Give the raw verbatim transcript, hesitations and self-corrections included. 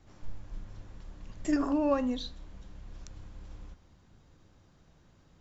ты гонишь